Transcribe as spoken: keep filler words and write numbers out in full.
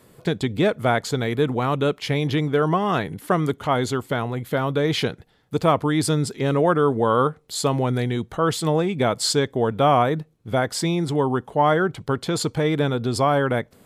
to get vaccinated wound up changing their mind from the Kaiser Family Foundation. The top reasons in order were someone they knew personally got sick or died, vaccines were required to participate in a desired activity,